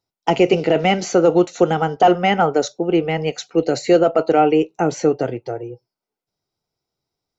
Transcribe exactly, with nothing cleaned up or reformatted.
Aquest increment s'ha degut fonamentalment al descobriment i explotació de petroli al seu territori.